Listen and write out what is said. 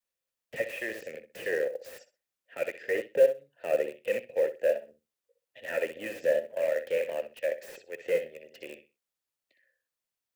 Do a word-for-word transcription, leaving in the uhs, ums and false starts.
textures and materials, how to create them, how to import them, and how to use them on our game objects within Unity.